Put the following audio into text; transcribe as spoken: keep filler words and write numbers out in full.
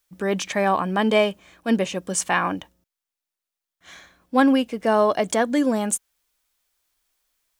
Bridge Trail on Monday when Bishop was found. One week ago, a deadly landslide